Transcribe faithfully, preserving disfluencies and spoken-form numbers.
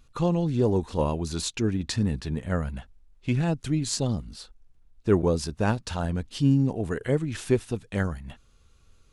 Conall Yellowclaw was a sturdy tenant in Erin. He had three sons. There was at that time a king over every fifth of Erin.